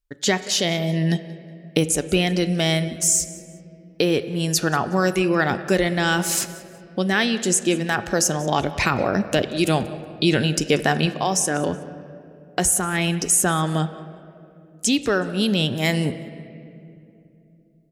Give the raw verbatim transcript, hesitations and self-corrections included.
rejection, it's abandonment, it means we're not worthy, we're not good enough. Well, now you've just given that person a lot of power that you don't you don't need to give them. You've also assigned some deeper meaning and